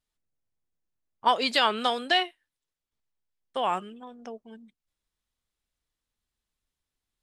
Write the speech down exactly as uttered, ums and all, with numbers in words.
아, 이제 안 나온대? 또 안 나온다고 하니.